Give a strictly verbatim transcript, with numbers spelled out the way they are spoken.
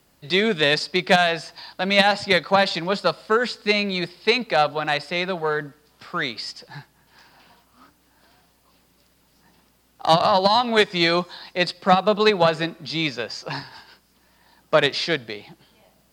do this because let me ask you a question. What's the first thing you think of when I say the word priest? Along with you, it probably wasn't Jesus, but it should be.